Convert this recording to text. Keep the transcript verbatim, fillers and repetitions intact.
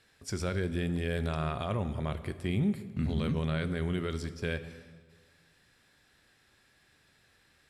cez zariadenie na aroma marketing, mm-hmm. lebo na jednej univerzite